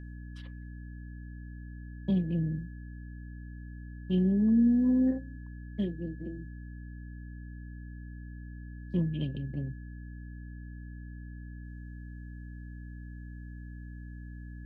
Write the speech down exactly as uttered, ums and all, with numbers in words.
うんうん。うーん。うんうんうん。うんうんうんうん。